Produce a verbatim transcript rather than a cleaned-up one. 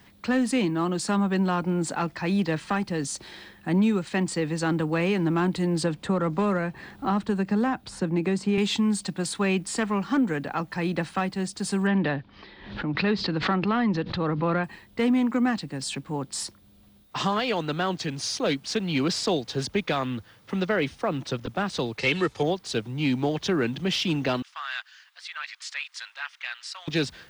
close in on Osama bin Laden's Al-Qaeda fighters. A new offensive is underway in the mountains of Tora Bora after the collapse of negotiations to persuade several hundred Al-Qaeda fighters to surrender. From close to the front lines at Tora Bora, Damien Grammaticus reports. High on the mountain slopes, a new assault has begun. From the very front of the battle came reports of new mortar and machine gun fire as United States and Afghan soldiers